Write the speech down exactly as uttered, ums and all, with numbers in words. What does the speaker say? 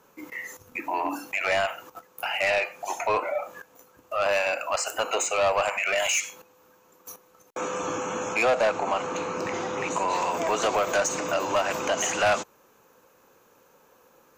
Miroyan haya grupo wasata dosora wa Miroyan shu yada kuman iko bo zabardast Allah ibn Islam